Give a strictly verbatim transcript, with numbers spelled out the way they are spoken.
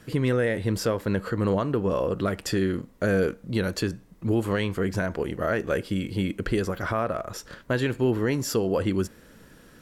humiliate himself in the criminal underworld, like to, uh, you know, to Wolverine, for example, right? Like he, he appears like a hard ass. Imagine if Wolverine saw what he was